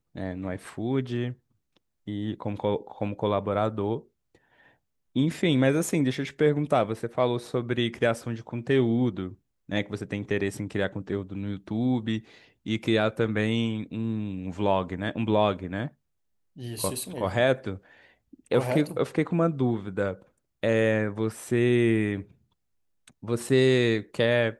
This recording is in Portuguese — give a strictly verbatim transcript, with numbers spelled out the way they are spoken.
é, no iFood e como, co- como colaborador. Enfim, mas assim, deixa eu te perguntar, você falou sobre criação de conteúdo, né? Que você tem interesse em criar conteúdo no YouTube e criar também um vlog, né? Um blog, né? Isso, Co- isso mesmo. correto? Eu fiquei, Correto? eu fiquei com uma dúvida. É, você, você quer